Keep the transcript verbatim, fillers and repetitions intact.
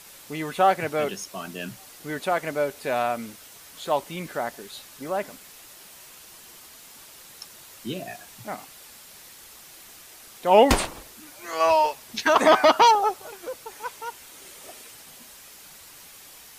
We were talking about... I just spawned in. We were talking about um, saltine crackers. You like them? Yeah. Oh. Don't! No!